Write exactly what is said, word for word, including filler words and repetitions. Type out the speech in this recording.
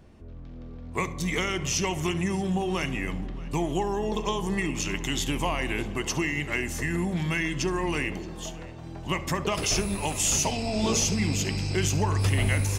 At the edge of the new millennium, the world of music is divided between a few major labels. The production of soulless music is working at